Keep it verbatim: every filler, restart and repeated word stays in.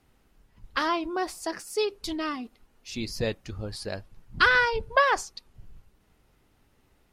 "I must succeed tonight," she said to herself. "I must!"